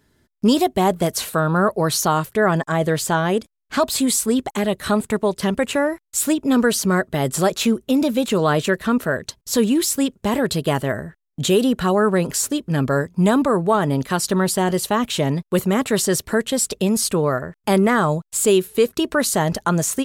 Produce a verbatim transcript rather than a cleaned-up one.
Need a bed that's firmer or softer on either side? Helps you sleep at a comfortable temperature? Sleep Number Smart Beds let you individualize your comfort, so you sleep better together. J D Power ranks Sleep Number number one in customer satisfaction with mattresses purchased in-store. And now, save fifty percent on the Sleep